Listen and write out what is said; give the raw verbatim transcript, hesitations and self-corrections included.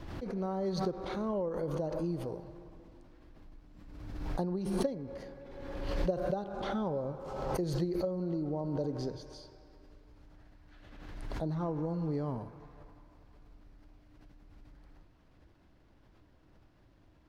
recognize the power of that evil, and we think that that power is the only one that exists, and how wrong we are.